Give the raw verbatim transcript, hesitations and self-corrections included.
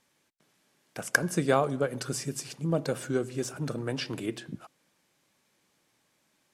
Das ganze Jahr über interessiert sich niemand dafür, wie es anderen Menschen geht.